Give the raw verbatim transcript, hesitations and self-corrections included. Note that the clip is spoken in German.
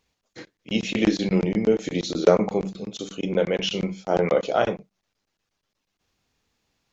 Wie viele Synonyme für die Zusammenkunft unzufriedener Menschen fallen euch ein?